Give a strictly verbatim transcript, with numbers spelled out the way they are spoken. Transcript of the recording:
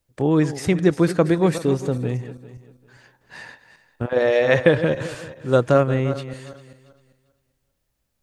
Pois, que sempre depois fica bem gostoso também. É, exatamente.